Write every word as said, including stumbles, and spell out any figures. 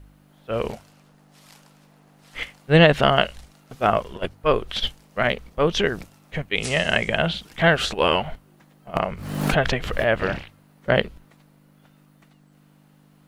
So then I thought about like boats, right? Boats are convenient, I guess. Kind of slow. Um, kind of take forever, right?